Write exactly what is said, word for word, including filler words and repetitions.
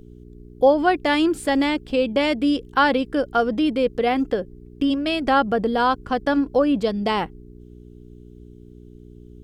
Overtime सनै खेढै दी हर इक अवधि दे परैंत्त टीमें दा बदलाऽ खत्म होई जंदा ऐ।